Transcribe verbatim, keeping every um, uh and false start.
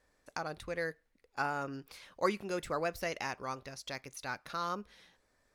out on Twitter, um, or you can go to our website at wrong dust jackets dot com.